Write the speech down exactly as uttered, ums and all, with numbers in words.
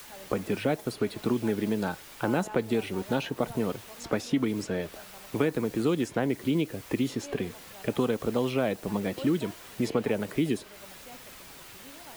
поддержать вас в эти трудные времена. А нас поддерживают наши партнеры. Спасибо им за это. В этом эпизоде с нами клиника «Три сестры», которая продолжает помогать людям, несмотря на кризис,